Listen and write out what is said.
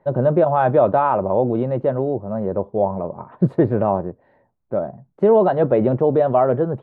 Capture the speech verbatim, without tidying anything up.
那可能变化也比较大了吧？我估计那建筑物可能也都荒了吧？谁知道去？对，其实我感觉北京周边玩的真的挺。